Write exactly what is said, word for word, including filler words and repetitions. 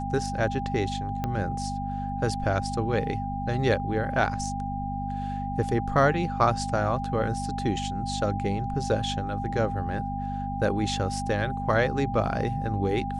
this agitation commenced has passed away, and yet we are asked, if a party hostile to our institutions shall gain possession of the government, that we shall stand quietly by and wait